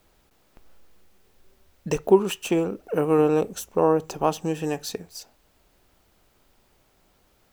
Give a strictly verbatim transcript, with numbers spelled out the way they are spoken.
The Kurushchil regularly explore the vast museum exhibits.